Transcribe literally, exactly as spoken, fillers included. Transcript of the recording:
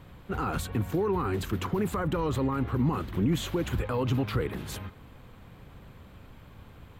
us in four lines for twenty-five dollars a line per month when you switch with eligible trade-ins.